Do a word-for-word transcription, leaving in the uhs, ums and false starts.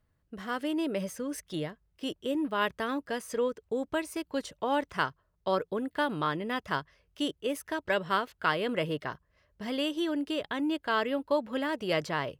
भावे ने महसूस किया कि इन वार्ताओं का स्रोत ऊपर से कुछ और था और उनका मानना था कि इसका प्रभाव कायम रहेगा, भले ही उनके अन्य कार्यों को भुला दिया जाए।